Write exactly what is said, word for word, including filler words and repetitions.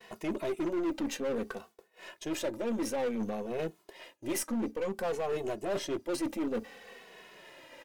a tým aj imunitu človeka. Čo je však veľmi zaujímavé, výskumy preukázali na ďalšie pozitívne